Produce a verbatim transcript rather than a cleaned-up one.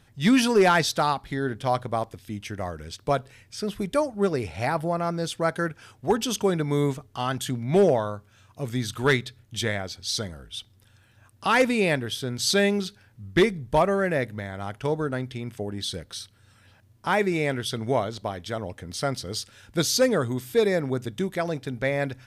Usually I stop here to talk about the featured artist, but since we don't really have one on this record, we're just going to move on to more of these great jazz singers. Ivy Anderson sings Big Butter and Egg Man, October nineteen forty-six. Ivy Anderson was, by general consensus, the singer who fit in with the Duke Ellington Band